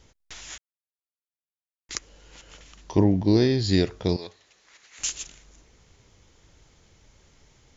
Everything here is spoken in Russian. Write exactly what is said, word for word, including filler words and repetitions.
круглое зеркало